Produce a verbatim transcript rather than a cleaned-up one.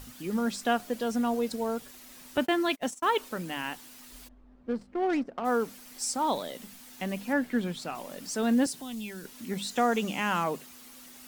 humor stuff that doesn't always work. But then, like, aside from that, the stories are solid, and the characters are solid. So in this one, you're you're starting out